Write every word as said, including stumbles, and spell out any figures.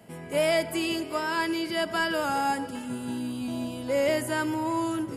Etingwani je balwandi leza mundu